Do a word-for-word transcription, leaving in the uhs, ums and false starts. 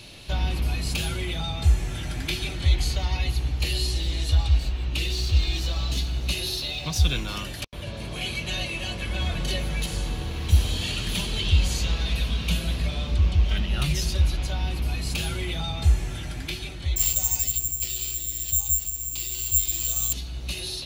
Was machst du denn da? Dein Ernst?